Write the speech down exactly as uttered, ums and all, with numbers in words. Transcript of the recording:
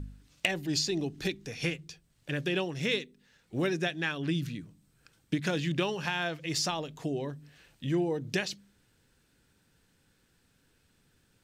every single pick to hit. And if they don't hit, where does that now leave you? Because you don't have a solid core. You're desperate.